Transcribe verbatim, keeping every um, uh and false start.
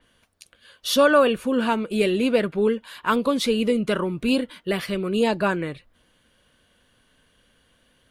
Solo el Fulham y el Liverpool han conseguido interrumpir la hegemonía gunner.